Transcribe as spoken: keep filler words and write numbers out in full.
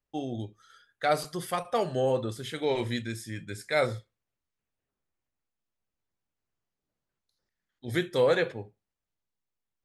o caso do Fatal Model. Você chegou a ouvir desse, desse caso? O Vitória, pô.